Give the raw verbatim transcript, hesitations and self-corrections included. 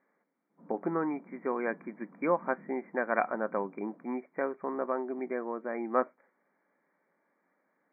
僕の日常や気づきを発信しながらあなたを元気にしちゃう、そんな番組でございます。